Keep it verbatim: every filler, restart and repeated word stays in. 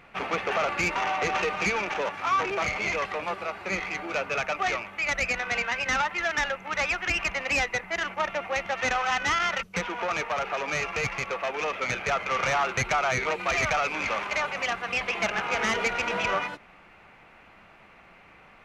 Puesto para ti este triunfo compartido con otras tres figuras de la canción. Pues fíjate que no me lo imaginaba, ha sido una locura. Yo creí que tendría el tercero o el cuarto puesto, pero ganar... ¿Qué supone para Salomé este éxito fabuloso en el Teatro Real de cara a Europa pues, y de cara al mundo? Creo que mi lanzamiento internacional definitivo.